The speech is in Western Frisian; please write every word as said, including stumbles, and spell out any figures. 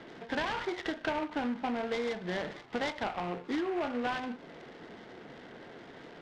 De tragiske kanten van de leafde sprekke al iuwenlang